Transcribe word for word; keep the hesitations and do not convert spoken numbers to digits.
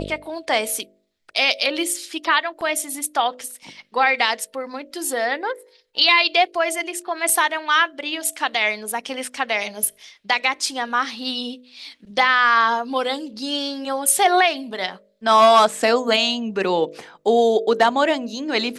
O que acontece? É, eles ficaram com esses estoques guardados por muitos anos, e aí depois eles começaram a abrir os cadernos, aqueles cadernos da Gatinha Marie, da Moranguinho, você lembra? Nossa, eu lembro. O, o da Moranguinho, ele